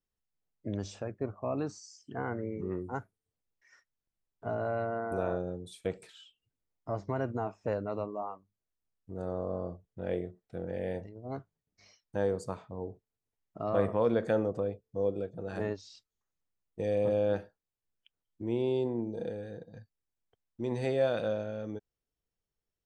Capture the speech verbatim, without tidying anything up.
مش فاكر خالص يعني. مم. ها. آه لا مش فاكر. عثمان بن عفان رضي الله عنه. اه ايوه تمام. ايوه. ايوه صح هو. طيب اه. هقول لك انا طيب هقول لك انا حاجة. ماشي. اتفضل. آه مين آه مين هي آه